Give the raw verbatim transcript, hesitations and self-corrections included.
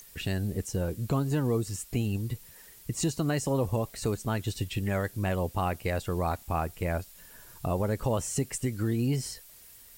version. It's a Guns N' Roses themed. It's just a nice little hook, so it's not just a generic metal podcast or rock podcast. Uh, what I call a six degrees.